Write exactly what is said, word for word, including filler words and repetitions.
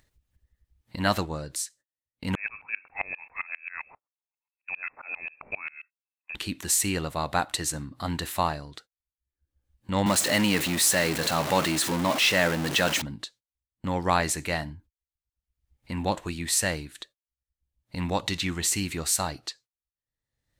In other words, in order to keep the seal of our baptism undefiled. Nor must any of you say that our bodies will not share in the judgment, nor rise again. In what were you saved? In what did you receive your sight?